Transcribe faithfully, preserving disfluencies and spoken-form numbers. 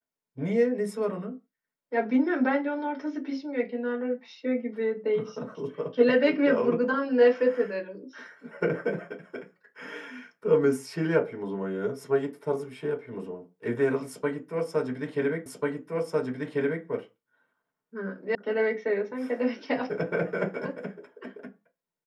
Niye? Nesi var onun? Ya bilmiyorum, bence onun ortası pişmiyor. Kenarları pişiyor gibi, değişik. Allah Kelebek ve yavrum. burgudan nefret ederim. Tamam, ben şeyle yapayım o zaman ya. Spagetti tarzı bir şey yapayım o zaman. Evde herhalde spagetti var sadece, bir de kelebek. Spagetti var sadece, bir de kelebek var. Ha, ya kelebek seviyorsan kelebek yap.